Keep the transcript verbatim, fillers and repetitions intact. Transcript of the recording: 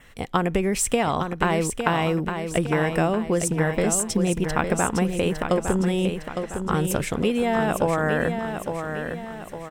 On a bigger scale, on a bigger I, scale, I, I, a year ago was nervous to maybe talk about my faith openly on social media or, or